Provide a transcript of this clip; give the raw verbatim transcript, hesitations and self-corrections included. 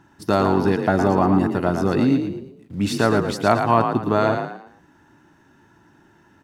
در حوزه قضا و امنیت غذایی بیشتر و بیشتر خواهد بود و